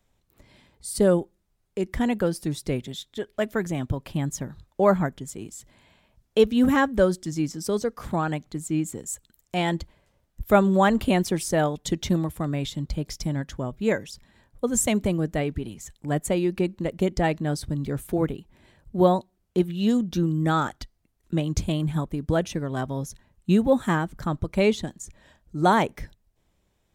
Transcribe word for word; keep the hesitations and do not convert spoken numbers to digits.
So it kind of goes through stages, like, for example, cancer or heart disease. If you have those diseases, those are chronic diseases. And from one cancer cell to tumor formation takes ten or twelve years. Well, the same thing with diabetes. Let's say you get, get diagnosed when you're forty. Well, if you do not maintain healthy blood sugar levels, you will have complications like